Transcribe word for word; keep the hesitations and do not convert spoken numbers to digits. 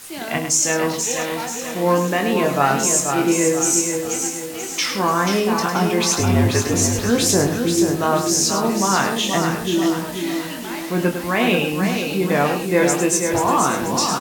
And so for many of us, it is trying to understand that this person who you love so much, and who, for the brain, you know, there's this bond.